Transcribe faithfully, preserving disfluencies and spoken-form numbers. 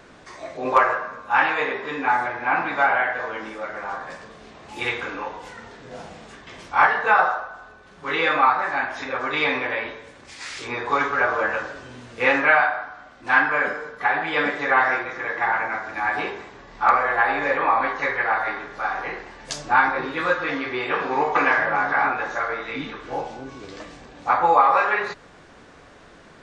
உங்கள் அனைவருக்கும் நாங்கள் நன்றி பாராட்ட வேண்டியவர்களாக இருக்கின்றோம். அடுத்த விடயமாக நான் சில விடயங்களை இங்கு குறிப்பிட வேண்டும் என்ற நண்பர் கல்வி அமைச்சராக இருக்கிற காரணத்தினாலே அவர்கள் ஐவரும் அமைச்சர்களாக இருப்பார்கள். நாங்கள் இருபத்தி அஞ்சு பேரும் உறுப்பினர்களாக அந்த சபையிலே இருப்போம். அப்போ அவர்கள்